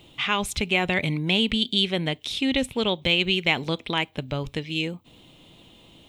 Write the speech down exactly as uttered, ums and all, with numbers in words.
house together and maybe even the cutest little baby that looked like the both of you?